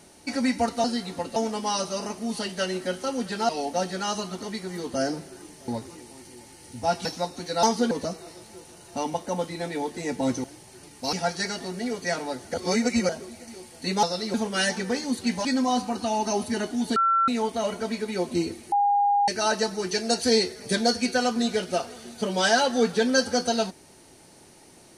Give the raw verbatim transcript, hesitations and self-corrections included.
कभी पढ़ता से कि पढ़ता हूँ नमाज और रकू सजदा नहीं करता, वो जनाजा होगा। जनाजा तो कभी कभी होता है ना, बाकी इस वक्त तो जनाजा से नहीं होता। हाँ, मक्का मदीना में होती है पांचों, बाकी हर जगह तो नहीं होते हर वक्त। कोई वकी बात तो इमाम नहीं फरमाया कि भाई उसकी बाकी नमाज पढ़ता होगा, उसके रकू सजदा नहीं होता और कभी कभी होती है। कहा जब वो जन्नत से जन्नत की तलब नहीं करता, फरमाया वो जन्नत का तलब